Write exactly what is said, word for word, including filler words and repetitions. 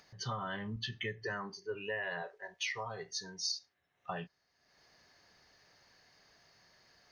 time to get down to the lab and try it since I